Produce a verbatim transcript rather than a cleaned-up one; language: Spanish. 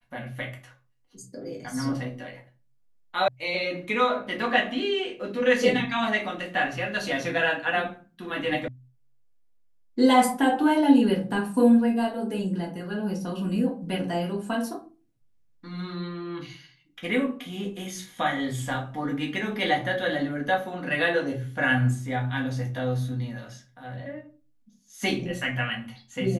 Perfecto. Historia. Cambiamos a historia. A ver, eh, creo, ¿te toca a ti o tú recién Sí. acabas de contestar, cierto? Sí, así que ahora, ahora tú me tienes que... ¿La Estatua de la Libertad fue un regalo de Inglaterra a los Estados Unidos? ¿Verdadero o falso? Mm, creo que es falsa, porque creo que la Estatua de la Libertad fue un regalo de Francia a los Estados Unidos. A ver. Sí, exactamente. Sí, sí.